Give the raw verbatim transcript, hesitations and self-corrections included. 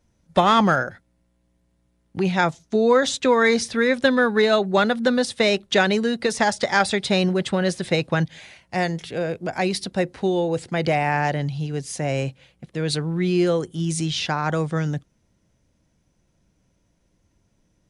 Bomber. We have four stories. Three of them are real. One of them is fake. Johnny Lucas has to ascertain which one is the fake one. And uh, I used to play pool with my dad, and he would say if there was a real easy shot over in the